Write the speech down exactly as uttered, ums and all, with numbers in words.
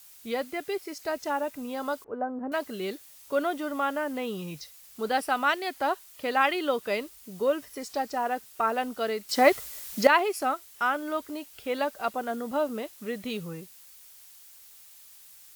यद्यपि शिष्टाचारक नियमक उल्लङ्घनक लेल कोनो जुर्माना नहि अछि, मुदा सामान्यतः खेलाड़ीलोकनि गोल्फ शिष्टाचारक पालन करैत छथि जाहिसँ आनलोकनिक खेलक अपन अनुभवमे वृद्धि होय।